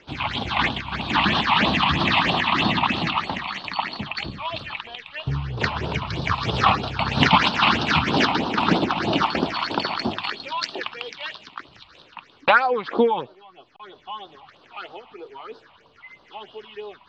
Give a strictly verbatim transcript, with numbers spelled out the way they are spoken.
That was cool. I'm hoping it was. What are you doing?